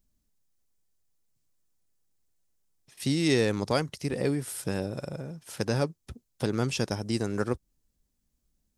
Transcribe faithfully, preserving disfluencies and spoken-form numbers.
في مطاعم كتير قوي في في دهب، في الممشى تحديدا. جربت